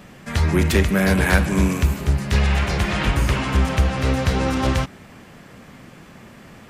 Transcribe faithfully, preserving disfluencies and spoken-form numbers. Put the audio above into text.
We take Manhattan.